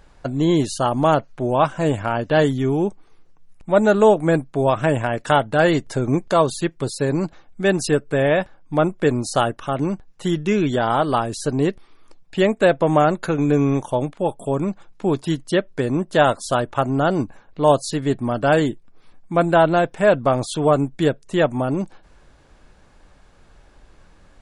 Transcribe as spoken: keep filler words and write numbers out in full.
อันนี้สามารถปัวให้หายได้อยู่วัณโรคแม่นปัวให้หายขาดได้ถึง เก้าสิบเปอร์เซ็นต์ เว้นเสียแต่มันเป็นสายพันธุ์ที่ดื้อยาหลายชนิดเพียงแต่ประมาณครึ่งหนึ่งของพวกคนผู้ที่เจ็บเป็นจากสายพันธุ์นั้นรอดชีวิตมาได้บรรดานายแพทย์บางส่วนเปรียบเทียบมัน